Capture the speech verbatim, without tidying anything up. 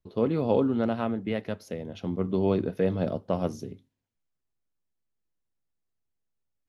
قطها لي وهقول له ان انا هعمل بيها كبسه، يعني عشان برضه هو يبقى فاهم هيقطعها ازاي.